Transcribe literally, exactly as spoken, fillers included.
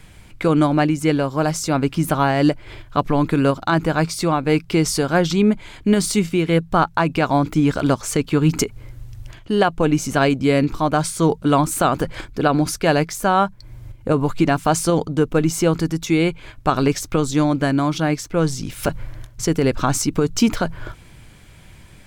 qui ont normalisé leurs relations avec Israël, rappelant que leur interaction avec ce régime ne suffirait pas à garantir leur sécurité. La police israélienne prend d'assaut l'enceinte de la mosquée Al-Aqsa. Et au Burkina Faso, deux policiers ont été tués par l'explosion d'un engin explosif. C'étaient les principaux titres.